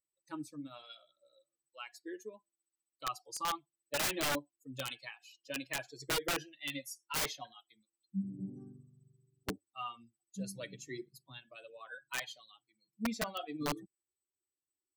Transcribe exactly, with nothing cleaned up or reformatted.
It comes from a black spiritual gospel song that I know from Johnny Cash. Johnny Cash does a great version, and it's I Shall Not Be Moved. Um, just like a tree that's planted by the water, I shall not be moved. We shall not be moved.